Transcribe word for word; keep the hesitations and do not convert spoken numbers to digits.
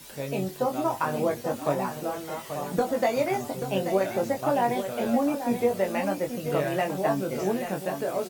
en torno al huerto escolar. doce talleres en huertos escolares en municipios de menos de cinco mil habitantes.